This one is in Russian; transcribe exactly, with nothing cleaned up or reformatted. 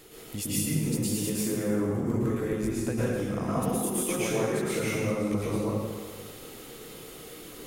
Действительно, если вы проговорили статьи, а у нас тут человек совершенно разобрал.